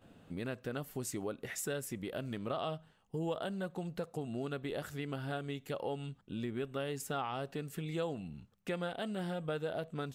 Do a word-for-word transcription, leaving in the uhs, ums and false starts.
من التنفس والإحساس بأني امرأة هو أنكم تقومون بأخذ مهامي كأم لبضع ساعات في اليوم، كما أنها بدأت من